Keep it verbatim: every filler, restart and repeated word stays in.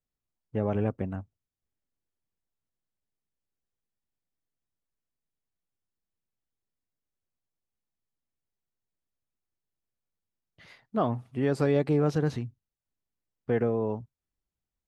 Ya vale la pena. No, yo ya sabía que iba a ser así, pero